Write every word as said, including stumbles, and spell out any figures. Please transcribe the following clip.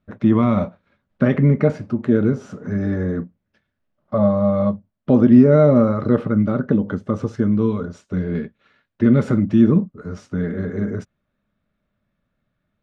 perspectiva técnica, si tú quieres, eh, ah, podría refrendar que lo que estás haciendo este, tiene sentido. Este, e- e-